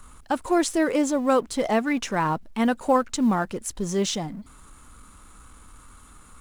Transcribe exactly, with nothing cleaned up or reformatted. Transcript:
Of course, there is a rope to every trap and a cork to mark its position.